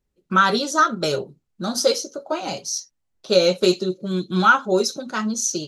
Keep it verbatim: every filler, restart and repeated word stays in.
Maria Isabel, não sei se tu conhece, que é feito com um arroz com carne seca.